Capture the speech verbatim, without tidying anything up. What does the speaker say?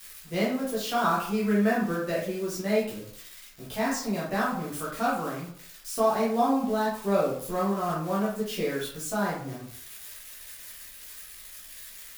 Then with a shock he remembered that he was naked, and casting about him for covering, saw a long black robe thrown on one of the chairs beside him.